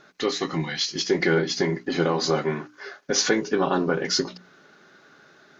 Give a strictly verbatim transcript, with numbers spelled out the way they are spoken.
Du hast vollkommen recht. Ich denke, ich denke, ich würde auch sagen, es fängt immer an bei der Exekution.